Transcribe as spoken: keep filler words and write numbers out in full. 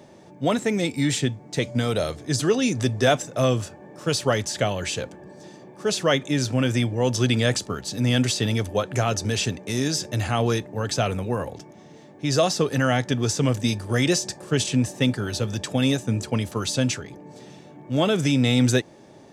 One thing that you should take note of is really the depth of Chris Wright's scholarship. Chris Wright is one of the world's leading experts in the understanding of what God's mission is and how it works out in the world. He's also interacted with some of the greatest Christian thinkers of the twentieth and twenty-first century. One of the names that